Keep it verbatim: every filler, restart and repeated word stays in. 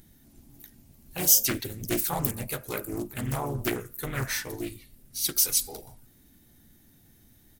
As students, they founded a cappella group and now they're commercially successful.